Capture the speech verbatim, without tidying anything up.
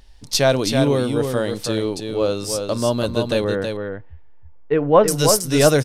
Chad, what Chad, you were, you were referring, referring to was, was a moment, a moment that they were... That they were it was, it the, was the, the other